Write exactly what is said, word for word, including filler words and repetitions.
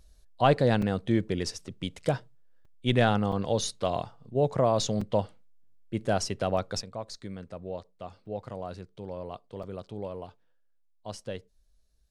Aikajänne on tyypillisesti pitkä. Ideana on ostaa vuokra-asunto, pitää sitä vaikka sen kaksikymmentä vuotta vuokralaisilta tuloilla, tulevilla tuloilla asteittain